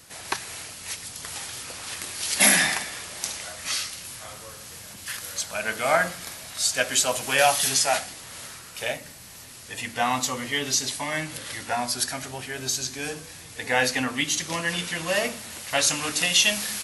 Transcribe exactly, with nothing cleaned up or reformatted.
Spider guard. Step yourselves way off to the side. Okay? If you balance over here, this is fine. If your balance is comfortable here, this is good. The guy's going to reach to go underneath your leg. Try some rotation.